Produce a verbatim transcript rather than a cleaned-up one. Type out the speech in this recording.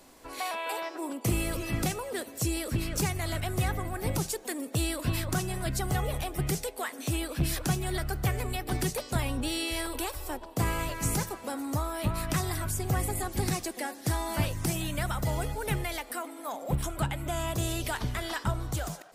Em buồn thiêu, đang muốn được chiều. Trai nào làm em nhớ và muốn thấy một chút tình yêu. Bao nhiêu người trong ngóng nhưng em vẫn cứ thấy quạnh hiu. Bao nhiêu lời có cánh em nghe vẫn cứ thấy toàn điêu. Ghép vào tai, sát vào bờ môi. Anh là học sinh ngoan sáng sớm thứ hai cho cờ thôi. Vậy thì nếu bảo bối muốn đêm nay là không ngủ, không gọi anh daddy, gọi anh là ông chủ.